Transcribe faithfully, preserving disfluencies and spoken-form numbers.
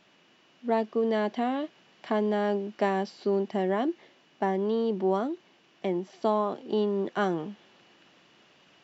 Ragunathar Kanagasuntheram Bani Buang and Saw Ean Ang